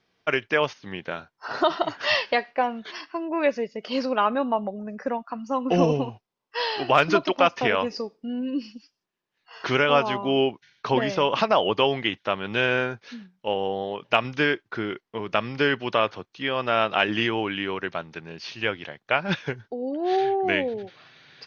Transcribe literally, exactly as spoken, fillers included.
를 때웠습니다. 약간 한국에서 이제 계속 라면만 먹는 그런 감성으로 오, 완전 토마토 파스타를 똑같아요. 계속, 음, 와, 그래가지고 거기서 네. 하나 얻어온 게 있다면은 음. 어 남들 그 어, 남들보다 더 뛰어난 알리오 올리오를 만드는 실력이랄까? 네. 오,